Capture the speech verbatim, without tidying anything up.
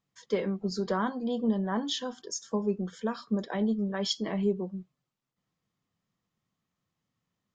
Der im Sudan liegenden Landschaft ist vorwiegend flach mit einigen leichten Erhebungen.